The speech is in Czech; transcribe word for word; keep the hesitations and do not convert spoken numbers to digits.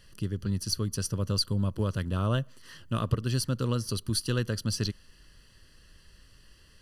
vyplnit si svoji cestovatelskou mapu a tak dále. No a protože jsme tohle spustili, tak jsme si říkali,